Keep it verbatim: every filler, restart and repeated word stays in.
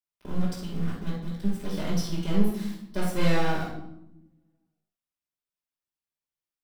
umgetrieben hat mit, mit künstlicher Intelligenz, dass wir